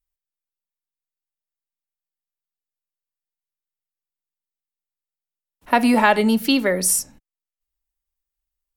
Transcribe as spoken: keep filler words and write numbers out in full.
Have you had any fevers?